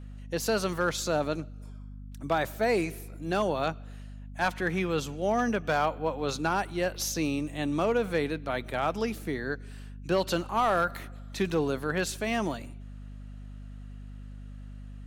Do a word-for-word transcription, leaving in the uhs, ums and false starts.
It says in verse seven, by faith, Noah, after he was warned about what was not yet seen and motivated by godly fear, built an ark to deliver his family.